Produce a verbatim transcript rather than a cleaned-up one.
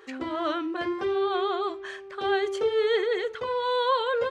城门